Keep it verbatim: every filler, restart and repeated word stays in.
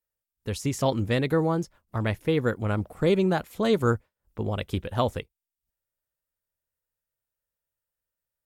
Their sea salt and vinegar ones are my favorite when I'm craving that flavor but want to keep it healthy.